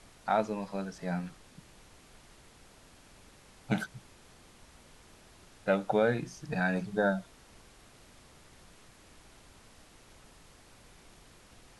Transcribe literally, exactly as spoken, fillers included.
عظمة خالص يا عم. طب كويس يعني كده.